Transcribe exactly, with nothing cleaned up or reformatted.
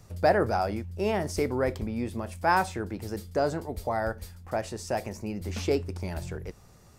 better value, and Sabre Red can be used much faster because it doesn't require precious seconds needed to shake the canister. It